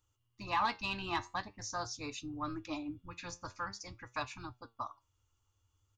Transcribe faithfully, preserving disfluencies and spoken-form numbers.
The Allegheny Athletic Association won the game, which was the first in professional football.